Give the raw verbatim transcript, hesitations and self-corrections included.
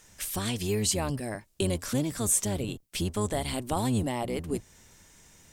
Five years younger. In a clinical study, people that had volume added with